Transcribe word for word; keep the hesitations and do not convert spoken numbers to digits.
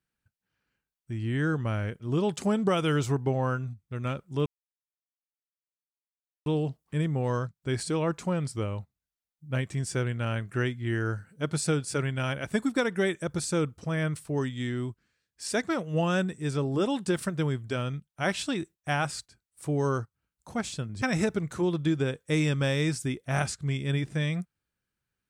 the year my little twin brothers were born. They're not little, little anymore. They still are twins, though. nineteen seventy-nine, great year. Episode seventy-nine. I think we've got a great episode planned for you. Segment one is a little different than we've done. I actually asked for questions. Kind of hip and cool to do the A M As, the Ask Me Anything.